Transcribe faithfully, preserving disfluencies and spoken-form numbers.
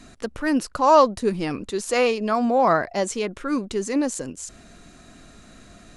The prince called to him to say no more, as he had proved his innocence.